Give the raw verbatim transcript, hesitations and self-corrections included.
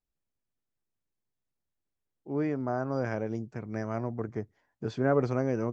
Uy, mano, dejar el internet, mano, porque yo soy una persona que tengo